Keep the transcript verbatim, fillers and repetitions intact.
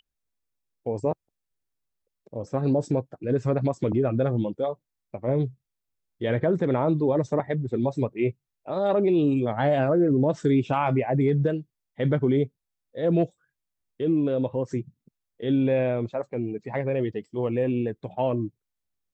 هو صح. هو صراحه المصمت، انا لسه فاتح مصمت جديد عندنا في المنطقه، انت فاهم. يعني اكلت من عنده، وانا صراحه احب في المصمت ايه. انا راجل ع- راجل مصري شعبي عادي جدا. احب اكل ايه؟ إيه مخ، إيه المخاصي، إيه ال- مش عارف كان في حاجه تانيه بيتاكلوها اللي هي الطحال.